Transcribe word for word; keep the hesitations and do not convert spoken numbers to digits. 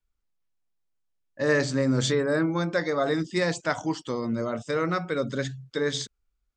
Es lindo, sí. Ten en cuenta que Valencia está justo donde Barcelona, pero tres, tres